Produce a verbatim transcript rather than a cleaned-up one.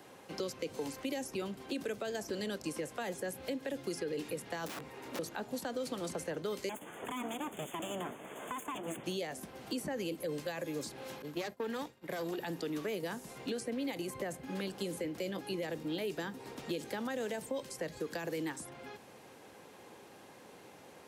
de conspiración y propagación de noticias falsas en perjuicio del Estado. Los acusados son los sacerdotes Ramiro Cesarino, Pasañez Díaz y Sadiel Eugarrios, el diácono Raúl Antonio Vega, los seminaristas Melkin Centeno y Darwin Leiva y el camarógrafo Sergio Cárdenas.